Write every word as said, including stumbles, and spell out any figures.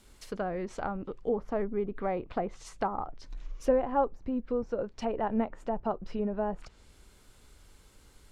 for those, um, also really great place to start. So it helps people sort of take that next step up to university.